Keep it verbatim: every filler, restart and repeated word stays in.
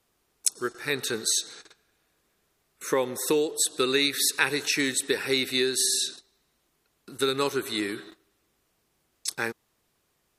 Repentance from thoughts, beliefs, attitudes, behaviours that are not of you, and